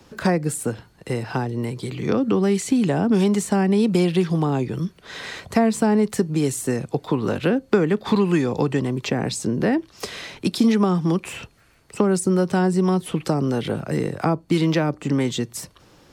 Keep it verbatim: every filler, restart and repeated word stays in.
kaygısı e, haline geliyor. Dolayısıyla Mühendishane-i Berri Humayun, Tersane Tıbbiyesi okulları böyle kuruluyor o dönem içerisinde. İkinci Mahmut, sonrasında Tanzimat Sultanları, e, birinci Abdülmecit,